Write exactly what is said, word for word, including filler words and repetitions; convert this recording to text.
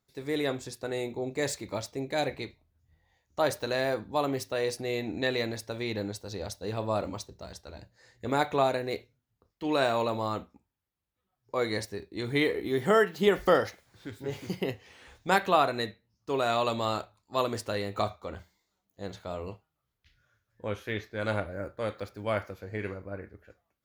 Sitten Williamsista niin kuin keskikastin kärki taistelee valmistajissa niin neljännestä viidennestä sijasta, ihan varmasti taistelee. Ja McLareni tulee olemaan oikeasti, you, hear, you heard it here first, McLareni tulee olemaan valmistajien kakkonen ensi kaudella. Olisi siistiä nähdä ja toivottavasti vaihtaa sen hirveän värityksen.